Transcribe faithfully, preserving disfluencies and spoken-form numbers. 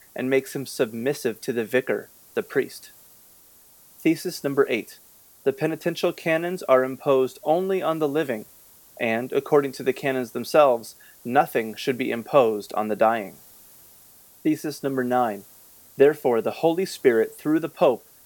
and makes him submissive to the vicar, the priest. Thesis number eight. The penitential canons are imposed only on the living, and, according to the canons themselves, nothing should be imposed on the dying. Thesis number nine. Therefore, the Holy Spirit, through the Pope,